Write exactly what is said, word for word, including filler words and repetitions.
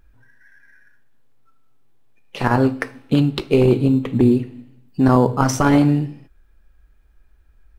Calc int a int b. Now assign